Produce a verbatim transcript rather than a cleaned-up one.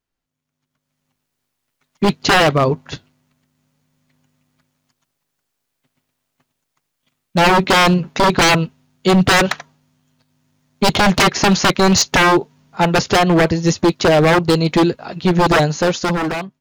picture about. Now you can click on enter. It will take some seconds to understand what is this picture about, then it will give you the answer, so hold on.